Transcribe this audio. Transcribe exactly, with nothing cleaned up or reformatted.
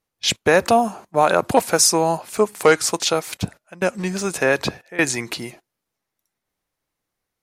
Später war er Professor für Volkswirtschaft an der Universität Helsinki.